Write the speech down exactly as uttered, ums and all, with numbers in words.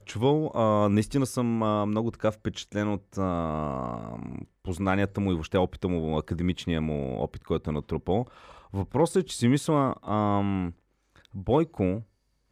чувал. А, наистина съм а, много така впечатлен от а, познанията му и въобще опита му, академичния му опит, който е натрупал. Въпросът е, че си мисля, а, Бойко